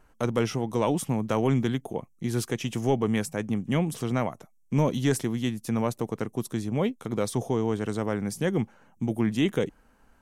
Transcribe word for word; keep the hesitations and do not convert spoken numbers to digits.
от Большого Голоусного довольно далеко, и заскочить в оба места одним днем сложновато. Но если вы едете на восток от Иркутска зимой, когда сухое озеро завалено снегом, Бугульдейка